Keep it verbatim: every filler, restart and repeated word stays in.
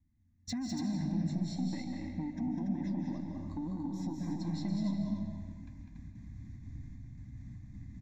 嘉甲艺术中心西北与中轴美术馆和四大街相望。